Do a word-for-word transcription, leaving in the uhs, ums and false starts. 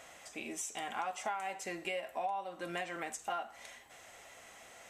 piece, and I'll try to get all of the measurements up